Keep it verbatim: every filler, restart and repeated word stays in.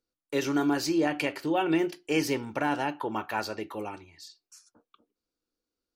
És una masia que actualment és emprada com a casa de colònies.